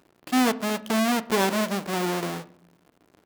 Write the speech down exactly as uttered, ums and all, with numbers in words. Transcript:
कि अपनी किन्नी प्यारी गीत लाई ओड़ी।